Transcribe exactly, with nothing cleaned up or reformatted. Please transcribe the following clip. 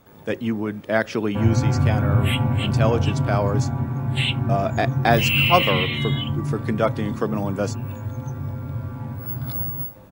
that you would actually use these counterintelligence powers uh, as cover for, for conducting a criminal investigation.